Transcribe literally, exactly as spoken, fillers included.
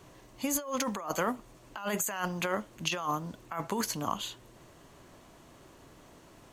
His older brother, Alexander John Arbuthnot,